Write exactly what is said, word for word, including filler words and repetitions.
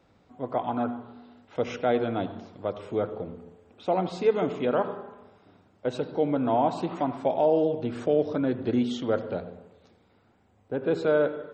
ook 'n ander verskeidenheid wat voorkom. Psalm sewe en veertig is 'n kombinasie van veral die volgende drie soorte. Dit is 'n